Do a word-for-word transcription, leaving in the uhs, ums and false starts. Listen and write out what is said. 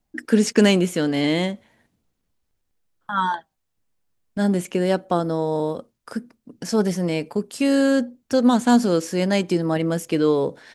苦しくないんですよね。はい。なんですけど、やっぱあの、く、そうですね、呼吸と、まあ、酸素を吸えないっていうのもありますけど、